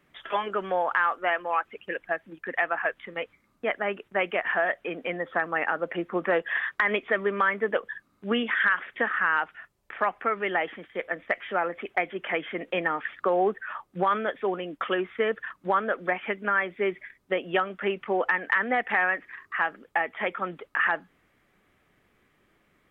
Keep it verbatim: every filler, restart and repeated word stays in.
stronger, more out there, more articulate person you could ever hope to meet. Yet they they get hurt in, in the same way other people do. And it's a reminder that we have to have proper relationship and sexuality education in our schools, one that's all inclusive, one that recognises that young people and, and their parents have uh, take on have